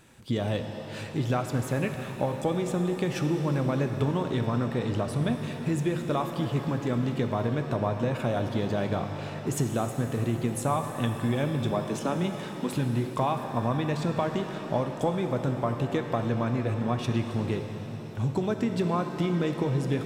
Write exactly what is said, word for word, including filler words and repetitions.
किया है। इजलास में सेनेट और कौमी असम्बली के शुरू होने वाले दोनों ऐवानों के इजलासों में हिज़्ब इख्तिलाफ की हिकमत अमली के बारे में तबादला ख़याल किया जाएगा। इस इजलास में Tehreek Insaf, M Q M, Jamaat Islami, मुस्लिम लीग क़ाफ, अवामी नेशनल पार्टी और कौमी वतन पार्टी के पार्लिमानी रहनुमा शरीक होंगे। हुकूमती जमात तीन मई को हिज़्ब